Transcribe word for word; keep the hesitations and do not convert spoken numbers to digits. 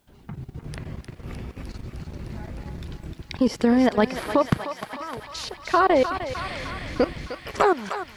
He's throwing it like a football. Caught it!